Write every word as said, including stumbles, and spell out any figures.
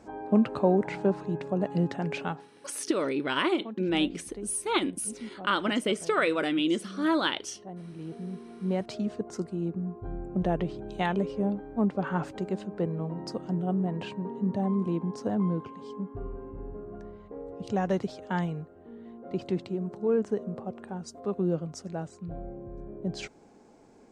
und Coach für friedvolle Elternschaft. Story, right? Makes sense. Uh, when I say story, what I mean is highlight. Deinem Leben mehr Tiefe zu geben und dadurch ehrliche und wahrhaftige Verbindungen zu anderen Menschen in deinem Leben zu ermöglichen. Ich lade dich ein, dich durch die Impulse im Podcast berühren zu lassen, ins